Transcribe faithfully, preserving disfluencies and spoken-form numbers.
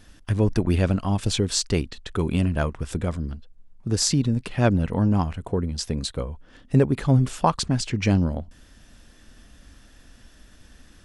I vote that we have an officer of state to go in and out with the government, with a seat in the cabinet or not, according as things go, and that we call him Foxmaster General.